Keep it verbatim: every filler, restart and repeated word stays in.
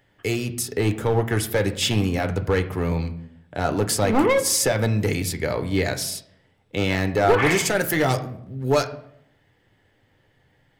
ate a coworker's fettuccine out of the break room. Uh, looks like what? seven days ago. Yes. And uh, we're just trying to figure out what